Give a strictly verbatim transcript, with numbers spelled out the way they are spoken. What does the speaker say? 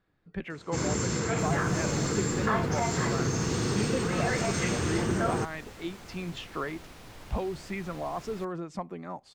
Pitchers go more than five and a half, six innings behind eighteen straight postseason losses, or is it something else?